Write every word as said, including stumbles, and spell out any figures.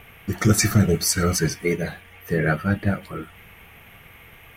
They classify themselves as either Theravada or